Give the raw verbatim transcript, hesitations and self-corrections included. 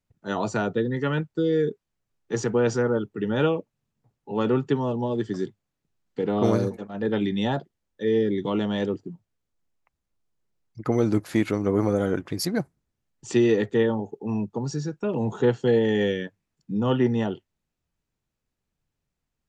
Eh, O sea, técnicamente ese puede ser el primero o el último del modo difícil, pero Como eh, el, de manera lineal el golem es el último. como el Duckfish, lo podemos matar al principio. Sí, es que un, un- ¿cómo se dice esto? Un jefe no lineal.